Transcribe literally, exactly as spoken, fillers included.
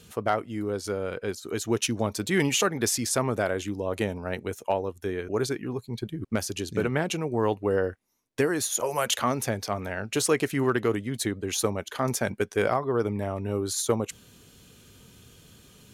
about you as a as, as what you want to do. And you're starting to see some of that as you log in, right? With all of the, what is it you're looking to do messages. But yeah. imagine a world where there is so much content on there. Just like if you were to go to YouTube, there's so much content, but the algorithm now knows so much